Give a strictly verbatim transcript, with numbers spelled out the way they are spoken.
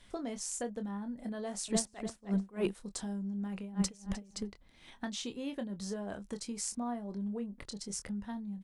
"Miss," said the man, in a less respectful and grateful tone than Maggie anticipated, and she even observed that he smiled and winked at his companion.